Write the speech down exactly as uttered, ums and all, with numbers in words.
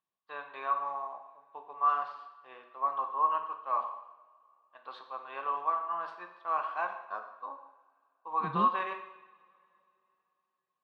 estén, digamos, un poco más eh, tomando todo nuestro trabajo. Entonces, cuando ya los humanos no necesiten trabajar tanto, como que todos Ujú. deberían